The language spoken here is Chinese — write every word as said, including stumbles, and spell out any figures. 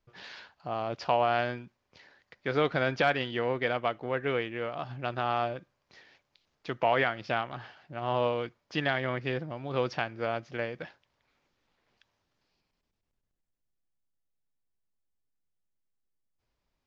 啊、呃炒完，有时候可能加点油给它把锅热一热啊，让它就保养一下嘛，然后尽量用一些什么木头铲子啊之类的。